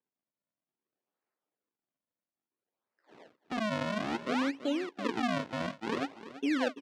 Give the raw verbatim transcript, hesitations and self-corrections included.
Anything?